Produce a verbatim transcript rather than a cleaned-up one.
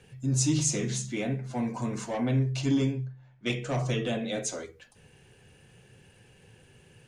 in sich selbst werden von konformen Killing-Vektorfeldern erzeugt.